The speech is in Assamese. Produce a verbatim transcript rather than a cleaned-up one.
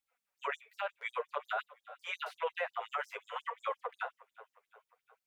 পৰীক্ষাত ব্যৰ্থতা কি আচলতে আমাৰ জীৱনৰ ব্যৰ্থতা?